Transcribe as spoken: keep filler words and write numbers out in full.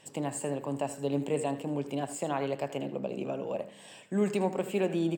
ostinarsi nel contesto delle imprese anche multinazionali e le catene globali di valore. L'ultimo profilo di, di